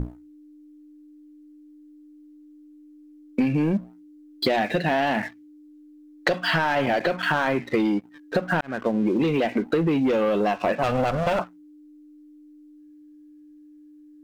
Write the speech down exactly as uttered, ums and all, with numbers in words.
Ừm Chà, thích ha. Cấp hai hả? Cấp hai thì cấp hai mà còn giữ liên lạc được tới bây giờ là phải thân lắm đó.